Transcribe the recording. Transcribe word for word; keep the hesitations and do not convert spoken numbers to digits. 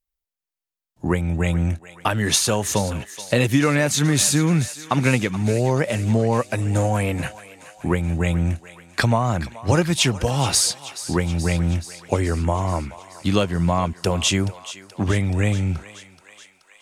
Ring, ring. I'm your cell phone. And if you don't answer me soon, I'm gonna get more and more annoying. Ring, ring. Come on, what if it's your boss? Ring, ring. Or your mom. You love your mom, don't you? Ring, ring.